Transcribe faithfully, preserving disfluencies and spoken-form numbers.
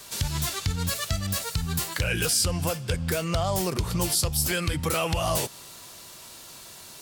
Колесом водоканал рухнул в собственный провал.